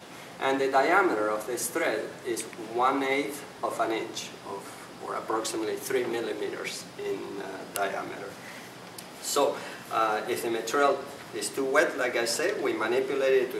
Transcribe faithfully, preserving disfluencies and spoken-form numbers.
And the diameter of this thread is one-eighth of an inch, of, or approximately three millimeters in uh, diameter. So uh, if the material is too wet, like I said, we manipulate it to